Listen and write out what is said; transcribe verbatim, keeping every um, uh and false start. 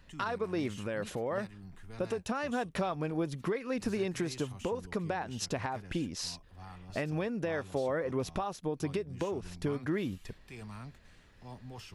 I believed, therefore, that the time had come when it was greatly to the interest of both combatants to have peace, and when, therefore, it was possible to get both to agree to